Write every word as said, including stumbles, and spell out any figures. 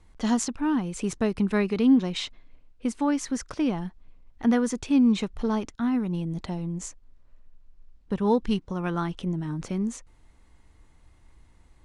To her surprise, he spoke in very good English. His voice was clear, and there was a tinge of polite irony in the tones. "But all people are alike in the mountains."